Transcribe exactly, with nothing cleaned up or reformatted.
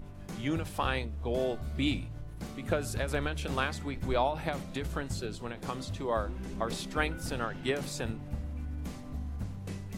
unifying goal be? Because as I mentioned last week, we all have differences when it comes to our, our strengths and our gifts, and